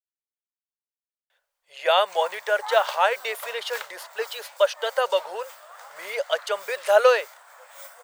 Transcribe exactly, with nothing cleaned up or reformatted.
या मॉनिटरच्या हाय डेफिनेशन डिस्प्लेची स्पष्टता बघून मी अचंबित झालोय.